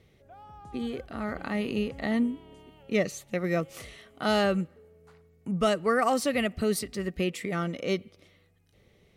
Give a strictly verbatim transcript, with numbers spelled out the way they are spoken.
B R I E N. Yes, there we go. Um, but we're also going to post it to the Patreon. It